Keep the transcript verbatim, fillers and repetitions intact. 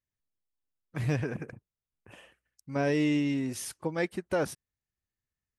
Mas como é que tá?